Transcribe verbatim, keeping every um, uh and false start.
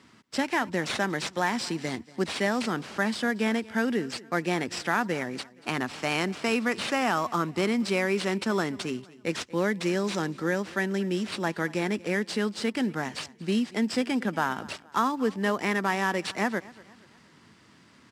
Check out their Summer Splash event with sales on fresh organic produce, organic strawberries, and a fan-favorite sale on Ben and Jerry's and Talenti. Explore deals on grill-friendly meats like organic air-chilled chicken breast, beef and chicken kebabs, all with no antibiotics ever.